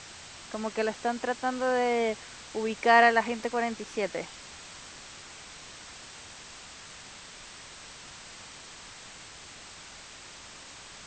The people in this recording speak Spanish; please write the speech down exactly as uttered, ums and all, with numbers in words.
Como que lo están tratando de ubicar a la Agente cuarenta y siete.